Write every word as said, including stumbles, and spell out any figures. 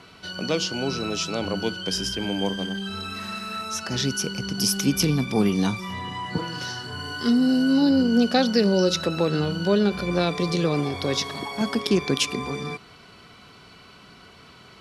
А дальше мы уже начинаем работать по системам органов. Скажите, это действительно больно? Ну, не каждая иголочка больно. Больно, когда определенная точка. А какие точки больно?